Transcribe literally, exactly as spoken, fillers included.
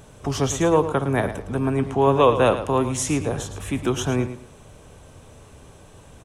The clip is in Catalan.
possessió del carnet de manipulador de plaguicides fitosanitaris